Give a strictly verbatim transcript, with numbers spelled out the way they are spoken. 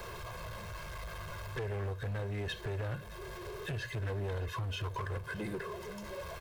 Pero lo que nadie espera es que la vida de Alfonso corra peligro.